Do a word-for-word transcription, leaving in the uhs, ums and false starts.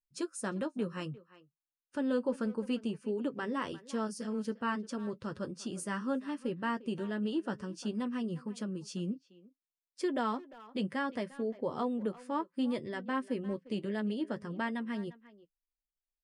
chức giám đốc điều hành. Phần lớn cổ phần của vị tỷ phú được bán lại cho Yahoo Japan trong một thỏa thuận trị giá hơn hai phẩy ba tỷ đô la Mỹ vào tháng chín năm hai nghìn không trăm mười chín. Trước đó, đỉnh cao tài phú của ông được Forbes ghi nhận là ba phẩy một tỷ đô la Mỹ vào tháng ba năm hai nghìn không trăm mười chín.